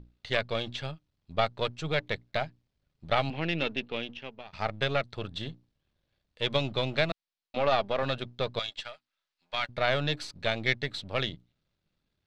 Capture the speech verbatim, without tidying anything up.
ଠିଆ କଇଁଛ ବା କଚୁଗା ଟେକ୍ଟା, ବ୍ରାହ୍ମଣୀ ନଦୀ କଇଁଛ ବା ହାର୍ଡେଲା ଥୁର୍ଜି ଏବଂ ଗଙ୍ଗା ନଦୀ କୋମଳ ଆବରଣଯୁକ୍ତ କଇଁଛ ବା ଟ୍ରାୟୋନିକ୍ସ ଗାଙ୍ଗେଟିକ୍ସ ଭଳି